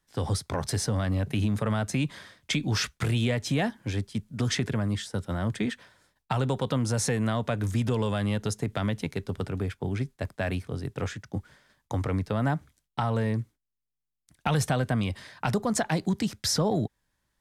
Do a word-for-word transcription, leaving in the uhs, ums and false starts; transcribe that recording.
toho sprocesovania tých informácií, či už prijatia, že ti dlhšie trvá, než sa to naučíš, alebo potom zase naopak vydolovanie to z tej pamäte, keď to potrebuješ použiť, tak tá rýchlosť je trošičku kompromitovaná, ale, ale stále tam je. A dokonca aj u tých psov